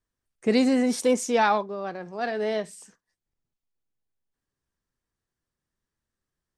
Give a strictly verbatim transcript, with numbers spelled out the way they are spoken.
Crise existencial agora, bora dessa.